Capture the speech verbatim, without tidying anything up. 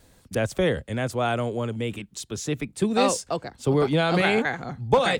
That's fair. And that's why I don't want to make it specific to this. Oh, okay. So, we're, okay. you know what okay. I mean? Okay. But okay.